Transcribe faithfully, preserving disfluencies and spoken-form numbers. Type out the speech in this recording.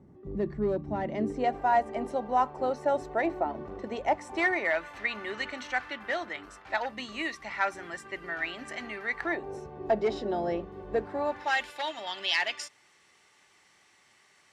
The crew applied N C F I's Insulblock closed-cell spray foam to the exterior of three newly constructed buildings that will be used to house enlisted Marines and new recruits. Additionally, the crew applied foam along the attics